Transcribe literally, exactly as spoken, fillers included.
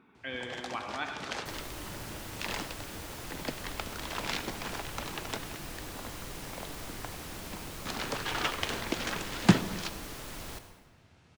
เออหวังว่า